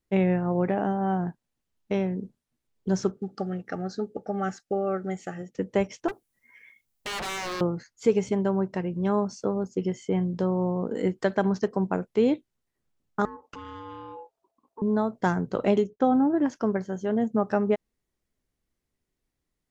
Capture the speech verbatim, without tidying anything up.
Eh, ahora eh, nos sup- comunicamos un poco más por mensajes de texto. Sigue siendo muy cariñoso, sigue siendo, eh, tratamos de compartir, no tanto. El tono de las conversaciones no cambia.